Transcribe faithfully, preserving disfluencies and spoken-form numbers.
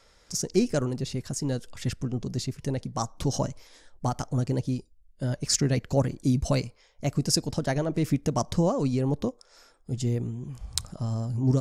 তো এই কারণে যে শেখ হাসিনা শেষ পর্যন্ত দেশে ফিরতে নাকি বাধ্য হয় বা তা ওনাকে নাকি এক্সট্রাডাইট করে এই ভয়ে, এক হইতেছে কোথাও জায়গা না পেয়ে ফিরতে বাধ্য হওয়া, ওই ইয়ের মতো ওই যে মুরাদ